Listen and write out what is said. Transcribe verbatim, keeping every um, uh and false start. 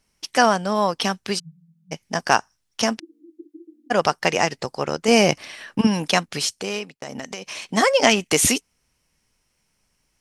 氷川のキャンプ場で、なんか、キャンプ場ばっかりあるところで、うん、キャンプして、みたいな。で、何がいいってスイ